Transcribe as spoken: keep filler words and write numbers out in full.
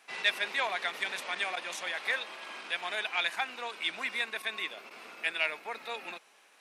Defendió la canción española Yo soy aquel de Manuel Alejandro y muy bien defendida. En el aeropuerto uno